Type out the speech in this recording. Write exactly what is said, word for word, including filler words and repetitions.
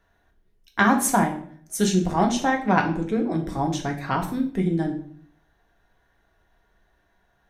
A zwei. Zwischen Braunschweig-Watenbüttel und Braunschweig Hafen behindern